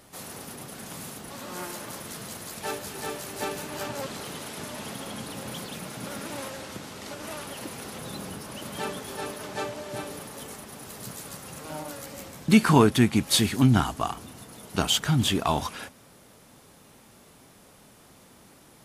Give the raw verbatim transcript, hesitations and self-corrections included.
Die Kröte gibt sich unnahbar. Das kann sie auch,